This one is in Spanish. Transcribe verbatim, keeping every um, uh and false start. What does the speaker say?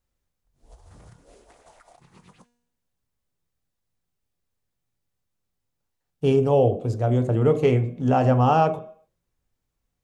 Eh, no, pues Gaviota, yo creo que la llamada